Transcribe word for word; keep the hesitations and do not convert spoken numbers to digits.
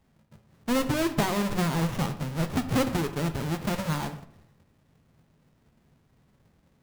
And again, that one's not as shocking. Like, he could be a good, but we could have